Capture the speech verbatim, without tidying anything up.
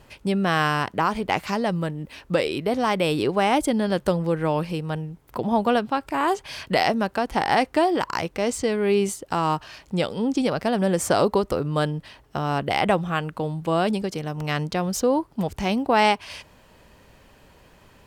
Nhưng mà đó thì đại khái là mình bị deadline đè dữ quá, cho nên là tuần vừa rồi thì mình cũng không có lên podcast để mà có thể kết lại cái series uh, những chiến dịch quảng cáo làm nên lịch sử của tụi mình uh, đã đồng hành cùng với những câu chuyện làm ngành trong suốt một tháng qua.